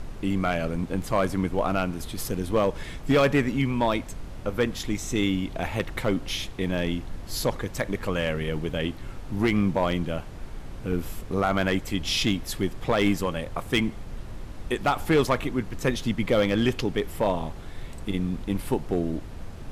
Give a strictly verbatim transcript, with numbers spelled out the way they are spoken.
email and, and ties in with what Ananda's just said as well. The idea that you might eventually see a head coach in a soccer technical area with a ring binder of laminated sheets with plays on it, I think it, that feels like it would potentially be going a little bit far in, in football